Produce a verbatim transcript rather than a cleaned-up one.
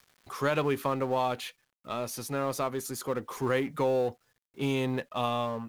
incredibly fun to watch. Uh, Cisneros obviously scored a great goal in um,